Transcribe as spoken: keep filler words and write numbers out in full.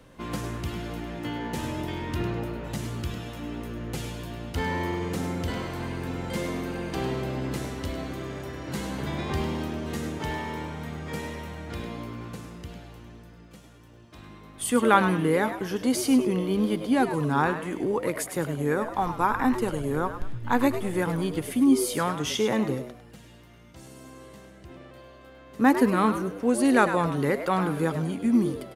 Sur l'annulaire, je dessine une ligne diagonale du haut extérieur en bas intérieur avec du vernis de finition de chez Ended. Maintenant, vous posez la bandelette dans le vernis humide.